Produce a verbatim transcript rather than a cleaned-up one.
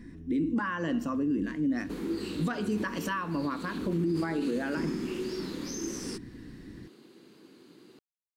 đến ba lần so với gửi lãi ngân hàng. Vậy thì tại sao mà Hòa Phát không đi vay với A Lanh?